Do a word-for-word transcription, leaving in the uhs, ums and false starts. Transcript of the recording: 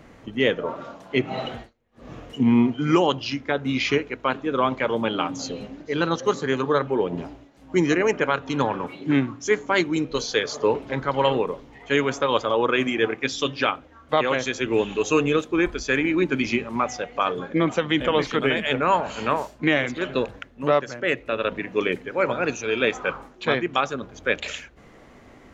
di dietro, e mh, logica dice che parti dietro anche a Roma e Lazio, e l'anno scorso è dietro pure a Bologna, quindi teoricamente parti nono. Mm. Se fai quinto o sesto è un capolavoro, cioè io questa cosa la vorrei dire perché so già Vabbè. che oggi sei secondo, sogni lo scudetto e se arrivi quinto dici ammazza e palle, non si è vinto lo scudetto, eh no, no, niente. Lo scudetto non ti aspetta tra virgolette, poi magari succede l'Leicester, certo. ma di base non ti aspetta.